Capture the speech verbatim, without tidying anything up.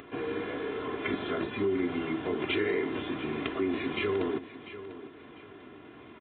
Che sanzioni di Bob James, di Quincy Jones.